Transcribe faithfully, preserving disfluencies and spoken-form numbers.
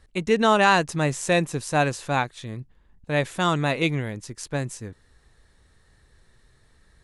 It did not add to my sense of satisfaction that I found my ignorance expensive.